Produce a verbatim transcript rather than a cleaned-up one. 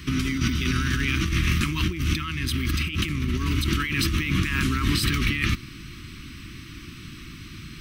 new beginner area. And what we've done is we've taken the world's greatest big bad rebel steel kit,